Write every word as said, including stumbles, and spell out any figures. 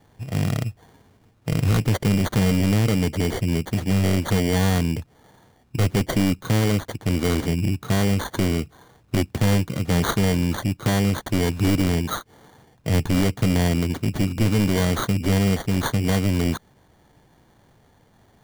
Uh, and help us to understand you're not a magician, which is means a wand, but that you call us to conversion, you call us to repent of our sins, you call us to obedience and to your commandments, which you've given to us so generously, so lovingly.